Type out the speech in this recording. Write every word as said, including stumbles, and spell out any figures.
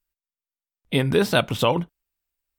In this episode,